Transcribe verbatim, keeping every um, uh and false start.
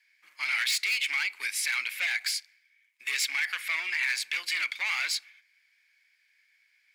On our stage mic with sound effects, this microphone has built-in applause